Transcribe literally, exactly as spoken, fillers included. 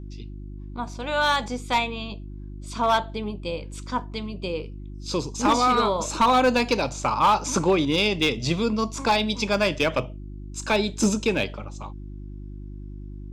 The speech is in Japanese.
し。まあそれは実際に触ってみて、使ってみて、そうそう、触る、触るだけだとさ、あ、すごいね。で、自分の使い道がないとやっぱ使い続けないからさ。